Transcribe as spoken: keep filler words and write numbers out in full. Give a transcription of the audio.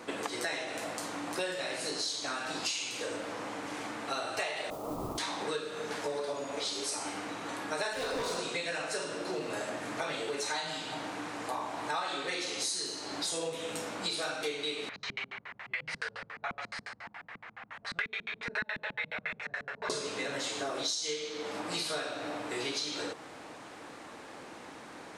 而且在跟来自其他地区的呃代表讨论、沟通和协商。那在这个过程里面，当然政府部门他们也会参与，啊，然后也会解释说明预算编列。所以这个在过程里面，他们学到一些预算有一些基本。